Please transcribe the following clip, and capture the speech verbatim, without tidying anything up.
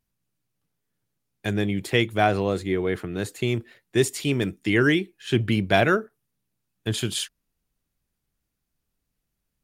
and then you take Vasilevsky away from this team, this team in theory should be better and should